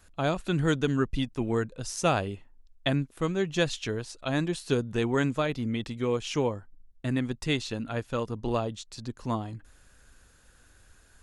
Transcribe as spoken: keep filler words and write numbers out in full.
I often heard them repeat the word asai, and from their gestures I understood they were inviting me to go ashore, an invitation I felt obliged to decline.